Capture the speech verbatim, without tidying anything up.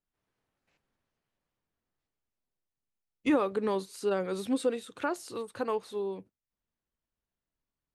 Ja, genau, sozusagen. Also es muss doch nicht so krass, also es kann auch so.